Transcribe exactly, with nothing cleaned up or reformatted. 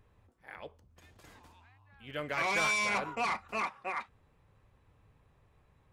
Help. You done got shot, son.